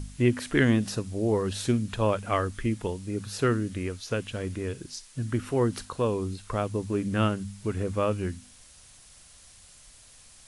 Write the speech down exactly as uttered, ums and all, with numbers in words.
The experience of war soon taught our people the absurdity of such ideas, and before its close probably none would have uttered